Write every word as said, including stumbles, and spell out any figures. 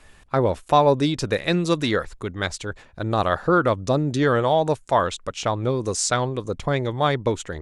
I will follow thee to the ends of the earth, good master, and not a herd of dun deer in all the forest but shall know the sound of the twang of my bowstring.